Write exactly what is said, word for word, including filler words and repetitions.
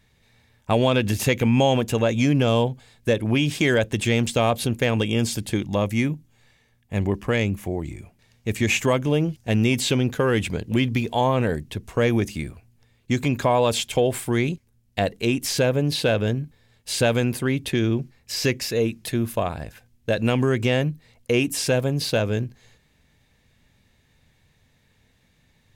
I wanted to take a moment to let you know that we here at the James Dobson Family Institute love you, and we're praying for you. If you're struggling and need some encouragement, we'd be honored to pray with you. You can call us toll-free at eight seven seven, seven three two, six eight two five. That number again, eight seven seven,